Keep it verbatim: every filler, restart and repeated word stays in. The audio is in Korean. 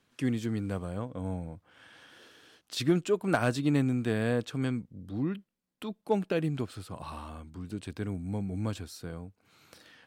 기운이 좀 있나 봐요. 어. 지금 조금 나아지긴 했는데 처음엔 물 뚜껑 따림도 없어서 아 물도 제대로 못, 못 마셨어요.